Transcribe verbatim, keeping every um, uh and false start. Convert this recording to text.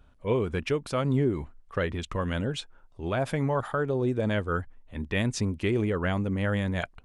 "Oh, the joke's on you," cried his tormentors, laughing more heartily than ever, and dancing gaily around the marionette.